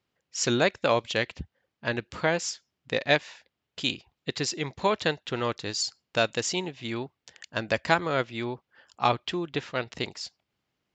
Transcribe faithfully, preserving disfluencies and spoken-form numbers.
Select the object and press the F key. It is important to notice that the scene view and the camera view are two different things.